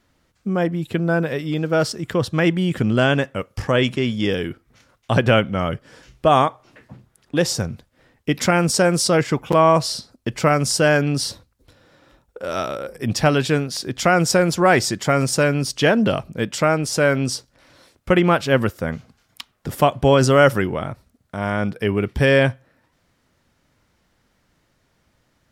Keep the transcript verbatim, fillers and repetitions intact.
Maybe you can learn it at a university course. Maybe you can learn it at PragerU. I don't know. But listen, it transcends social class. It transcends uh, intelligence. It transcends race. It transcends gender. It transcends pretty much everything. The fuckboys are everywhere. And it would appear